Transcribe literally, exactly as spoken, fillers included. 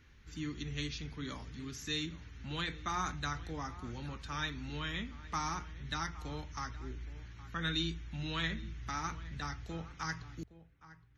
you in Haitian Creole. You will say, moi pas d'accord avec vous. One more time, moi pas d'accord avec vous. Finally, moi pas d'accord avec vous.